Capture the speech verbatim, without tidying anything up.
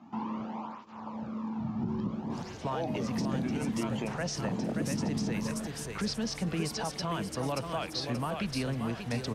Flying is expected to be unprecedented festive season. Christmas can be a tough time for a lot of folks who might be dealing with mental